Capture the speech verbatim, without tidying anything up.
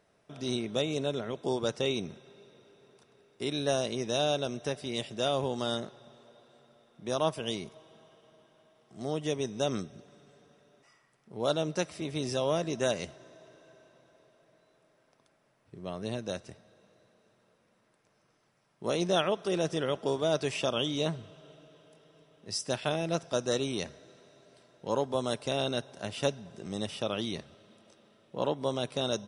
بين العقوبتين إلا إذا لم تفي إحداهما برفع موجب الذنب ولم تكفي في زوال دائه في بعضها ذاته. وإذا عطلت العقوبات الشرعية استحالت قدرية، وربما كانت أشد من الشرعية، وربما كانت